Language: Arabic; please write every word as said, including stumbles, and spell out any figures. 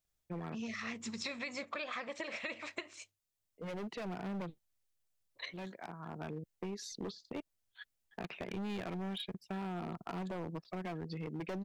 يا معرفش. يا عادي بتشوف فيديو كل الحاجات الغريبة دي. يا بنتي انا قاعدة لاجئة على الفيس، بصي هتلاقيني أربعة وعشرين ساعة قاعدة وبتفرج على فيديوهات بجد.